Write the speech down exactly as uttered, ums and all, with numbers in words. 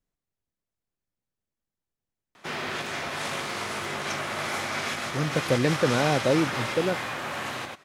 وانت اتكلمت معاها طيب قلت لك؟